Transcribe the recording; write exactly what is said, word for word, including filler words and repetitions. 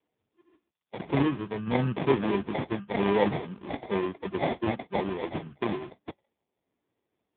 A theory with a non-trivial distinct valuation is called a discrete valuation theory.